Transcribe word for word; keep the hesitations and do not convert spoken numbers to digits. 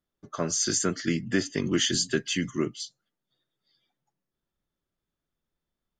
consistently distinguishes the two groups.